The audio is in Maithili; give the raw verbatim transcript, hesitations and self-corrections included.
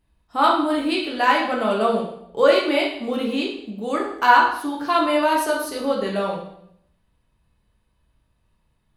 हम मुरहीक लाइ बनौलहुँ, ओहिमे मुरही, गुड़ आ सूखा मेवा सब सेहो देलहुँ।